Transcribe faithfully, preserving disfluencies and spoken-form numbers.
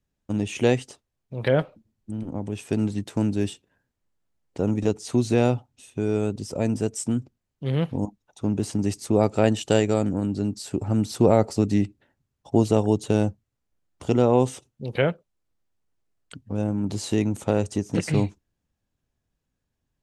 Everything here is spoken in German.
nicht schlecht, Okay. mm, aber ich finde, sie tun sich dann wieder zu sehr für das Einsetzen Mhm. und tun ein bisschen sich zu arg reinsteigern und sind zu, haben zu arg so die rosarote Brille auf. Okay. Ähm, deswegen feiere ich die jetzt nicht so.